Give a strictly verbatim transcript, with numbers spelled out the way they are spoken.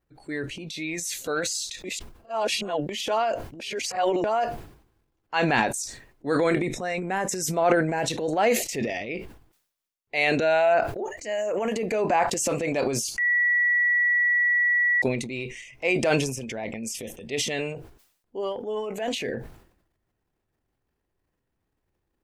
Queer P G's first shot. I'm Mads. We're going to be playing Mads' Modern Magical Life today, and uh, wanted to wanted to go back to something that was going to be a Dungeons and Dragons fifth edition little, little adventure.